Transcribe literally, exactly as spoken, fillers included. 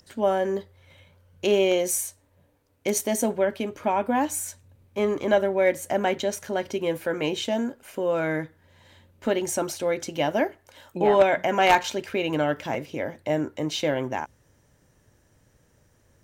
One is, is this a work in progress? In, in other words, am I just collecting information for putting some story together? Yeah. Or am I actually creating an archive here and, and sharing that?